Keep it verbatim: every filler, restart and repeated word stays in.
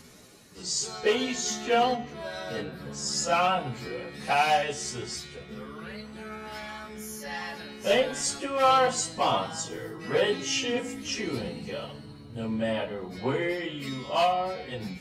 The space jump in Cassandra Kai system. Thanks to our sponsor, Redshift Chewing Gum. No matter where you are in